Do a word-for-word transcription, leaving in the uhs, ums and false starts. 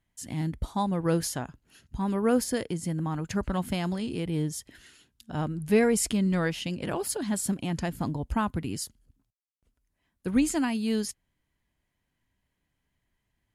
and Palmarosa. Palmarosa is in the monoterpenal family. It is um, very skin nourishing. It also has some antifungal properties. The reason I use